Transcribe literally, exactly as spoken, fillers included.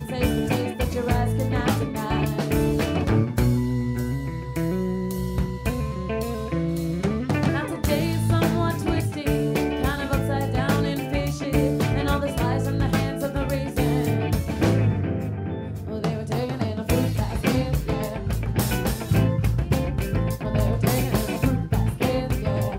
Taste the taste that your eyes cannot deny. Now today is somewhat twisty, kind of upside down and fishy, and all this lies from the hands of the reason. Well, they were taken in a fruit basket, yeah. Well, they were taken in a fruit basket, yeah.